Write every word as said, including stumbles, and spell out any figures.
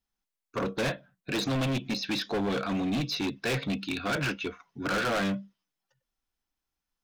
Проте, різноманітність військової амуніції, техніки і гаджетів вражає.